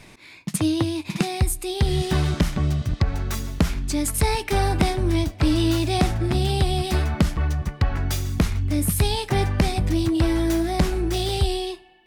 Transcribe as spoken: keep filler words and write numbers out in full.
T S D. Just cycle them repeatedly. The secret between you